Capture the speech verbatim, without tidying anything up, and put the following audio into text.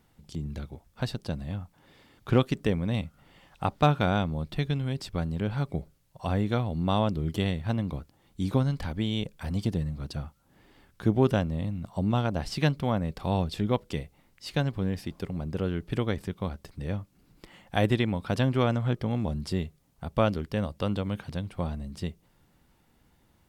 움직인다고 하셨잖아요. 그렇기 때문에 아빠가 뭐 퇴근 후에 집안일을 하고 아이가 엄마와 놀게 하는 것, 이거는 답이 아니게 되는 거죠. 그보다는 엄마가 낮 시간 동안에 더 즐겁게 시간을 보낼 수 있도록 만들어줄 필요가 있을 것 같은데요. 아이들이 뭐 가장 좋아하는 활동은 뭔지, 아빠가 놀 때는 어떤 점을 가장 좋아하는지,